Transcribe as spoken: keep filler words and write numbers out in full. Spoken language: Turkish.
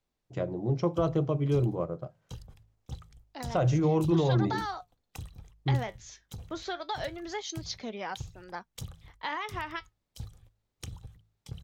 kendim. Bunu çok rahat yapabiliyorum bu arada. Evet. Sadece yorgun bu olmayayım. Soruda, evet. Bu soruda önümüze şunu çıkarıyor aslında. Eğer herhangi